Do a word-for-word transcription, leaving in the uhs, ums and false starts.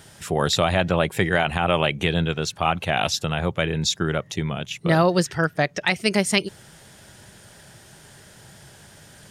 for. So I had to like figure out how to like get into this podcast, and I hope I didn't screw it up too much. But. No, it was perfect. I think I sent you.